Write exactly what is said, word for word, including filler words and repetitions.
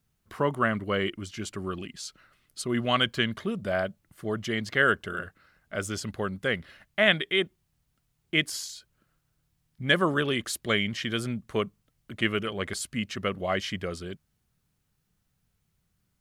programmed way. It was just a release. So we wanted to include that for Jane's character as this important thing. And it it's never really explained. She doesn't put give it a, like a speech about why she does it.